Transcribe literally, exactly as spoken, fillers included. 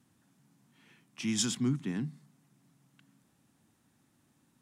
Jesus moved in.